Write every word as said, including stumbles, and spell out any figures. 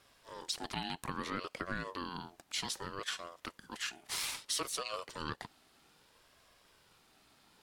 смотрели, провожали тренинги, честно, очень, так, очень социальный человек.